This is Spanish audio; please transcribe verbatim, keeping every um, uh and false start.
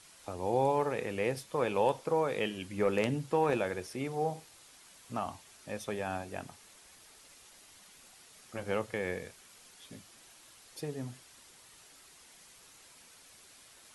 el esto, el otro, el violento, el agresivo. No, eso ya, ya no. Prefiero que... Sí, sí, dime.